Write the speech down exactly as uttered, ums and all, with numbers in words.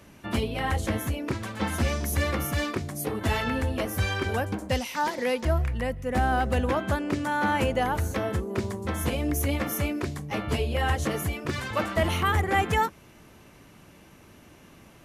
يا شسم سم سم سم سوداني يسم وقت الحر جو لتراب الوطن ما يدخلوا سم سم سم الجياش سم وقت الحر جو